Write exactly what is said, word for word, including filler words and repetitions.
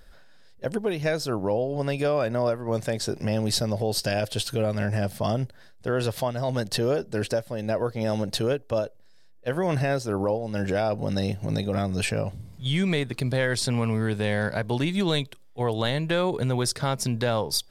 everybody has their role when they go. I know everyone thinks that, man, we send the whole staff just to go down there and have fun. There is a fun element to it. There's definitely a networking element to it, but everyone has their role and their job when they when they go down to the show. You made the comparison when we were there. I believe you linked Orlando and the Wisconsin Dells.